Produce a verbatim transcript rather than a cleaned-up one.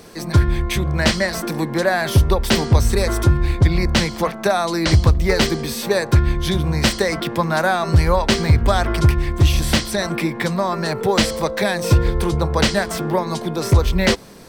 Чудное место, выбираешь удобство посредством элитные кварталы или подъезды без света. Жирные стейки, панорамные окна и паркинг. Вещи с уценкой, экономия, поиск вакансий. Трудно подняться, бро, но куда сложнее.